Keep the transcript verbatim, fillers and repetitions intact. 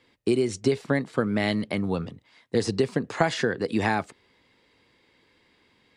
It is different for men and women. There's a different pressure that you have.